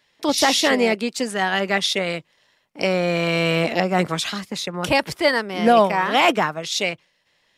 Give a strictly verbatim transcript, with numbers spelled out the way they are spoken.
את רוצה שאני אגיד שזה הרגע ש... רגע, אני כבר שכחתי את השמות. קפטן אמריקה. לא, רגע, אבל ש...